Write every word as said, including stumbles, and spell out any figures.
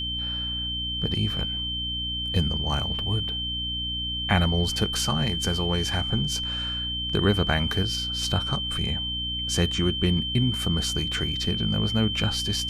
But even in the wild wood, animals took sides, as always happens. The riverbankers stuck up for you, said you had been infamously treated and there was no justice